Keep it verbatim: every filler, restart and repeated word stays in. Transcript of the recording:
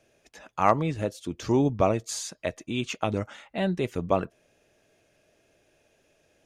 Armies had to throw bullets at each other, and if a bullet